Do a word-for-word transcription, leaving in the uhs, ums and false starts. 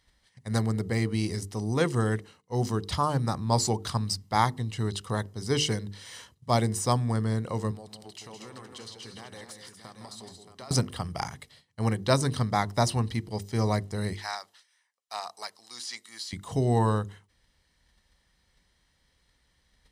And then when the baby is delivered, over time, that muscle comes back into its correct position. But in some women, over multiple children or just genetics, that muscle doesn't come back. And when it doesn't come back, that's when people feel like they have uh, like loosey-goosey core,